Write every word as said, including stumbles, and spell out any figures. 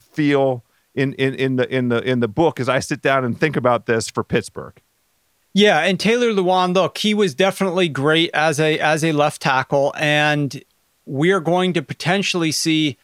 feel in, in, in the in the in the book as I sit down and think about this for Pittsburgh. Yeah, and Taylor Lewan, look, he was definitely great as a as a left tackle, and we are going to potentially see